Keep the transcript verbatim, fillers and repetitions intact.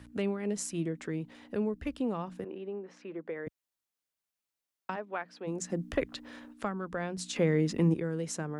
They were in a cedar tree and were picking off and eating the cedar berries. Five waxwings had picked Farmer Brown's cherries in the early summer.